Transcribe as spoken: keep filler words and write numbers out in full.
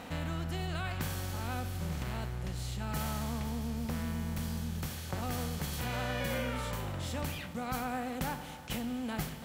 little delight. I forgot the sound of stars so bright I cannot